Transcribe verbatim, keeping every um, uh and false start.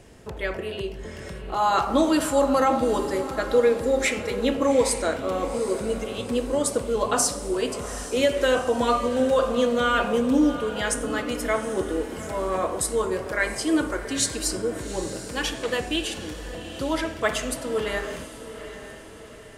Приобрели а, новые формы работы, которые, в общем-то, не просто а, было внедрить, не просто было освоить. Это помогло ни на минуту не остановить работу в условиях карантина практически всего фонда. Наши подопечные тоже почувствовали